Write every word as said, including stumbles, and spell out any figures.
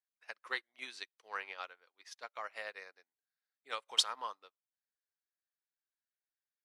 had great music pouring out of it. We stuck our head in, and you know, of course, I'm on the